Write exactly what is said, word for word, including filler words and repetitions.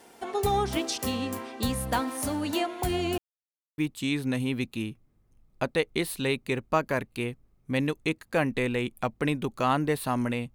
ложечки і станцуємо ми। ਵੀ ਚੀਜ਼ ਨਹੀਂ ਵਿਕੀ ਅਤੇ ਇਸ ਲਈ ਕਿਰਪਾ ਕਰਕੇ ਮੈਨੂੰ ਇੱਕ ਘੰਟੇ ਲਈ ਆਪਣੀ ਦੁਕਾਨ ਦੇ ਸਾਹਮਣੇ